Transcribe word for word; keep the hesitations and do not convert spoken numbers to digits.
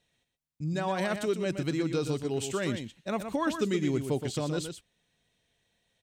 Now, now I have, I have to admit, admit the video does look a little strange. And of, and of course, course the media would focus on this.